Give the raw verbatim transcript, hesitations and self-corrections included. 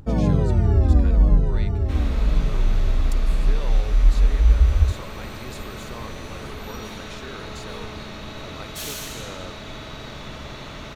shows we were just kind of on a break. Phil said, hey, I've got some ideas for a song. You want to record them? I'm sure. And so um, I took uh,